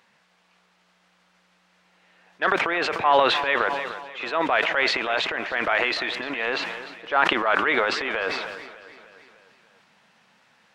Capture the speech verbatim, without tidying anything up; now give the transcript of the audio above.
Number three is Apollo's Favorite. She's owned by Tracy Lester and trained by Jesus Nunez, jockey Rodrigo Aceves.